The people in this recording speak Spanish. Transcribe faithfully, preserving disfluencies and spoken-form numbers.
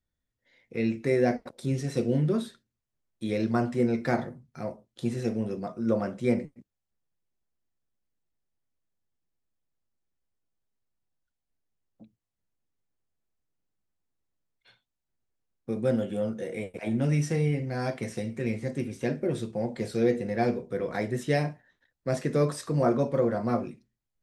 Él te da quince segundos y él mantiene el carro. A quince segundos ma- lo mantiene. Pues bueno, yo eh, eh, ahí no dice nada que sea inteligencia artificial, pero supongo que eso debe tener algo. Pero ahí decía más que todo que es como algo programable.